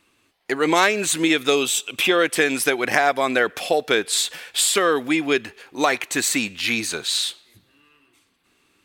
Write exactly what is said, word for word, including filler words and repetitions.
It reminds me of those Puritans that would have on their pulpits, "Sir, we would like to see Jesus."